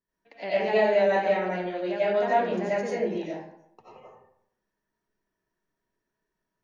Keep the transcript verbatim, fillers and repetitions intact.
Herrialde batean baino gehiagotan mintzatzen dira.